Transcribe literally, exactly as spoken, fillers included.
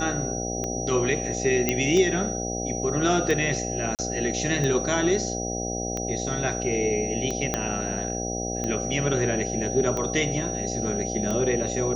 doble, se dividieron, y por un lado tenés las elecciones locales, que son las que eligen a los miembros de la legislatura porteña, es decir, los legisladores de la ciudad